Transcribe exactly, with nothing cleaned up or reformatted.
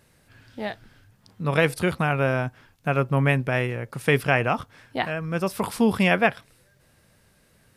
Ja. Nog even terug naar, de, naar dat moment bij uh, Café Vrijdag. Ja. Uh, met wat voor gevoel ging jij weg?